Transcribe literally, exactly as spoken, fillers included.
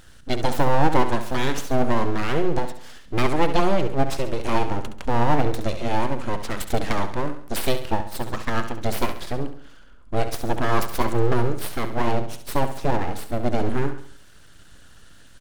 Because the thought ever flashed through her mind that never again would she be able to pour into the ear of her trusted helper the secrets of the heart of deception, which for the past seven months had waged so furiously within her.